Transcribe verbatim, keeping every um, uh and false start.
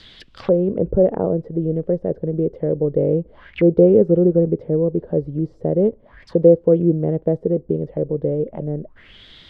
claim and put it out into the universe that it's going to be a terrible day, your day is literally going to be terrible because you said it. So therefore you manifested it being a terrible day, and then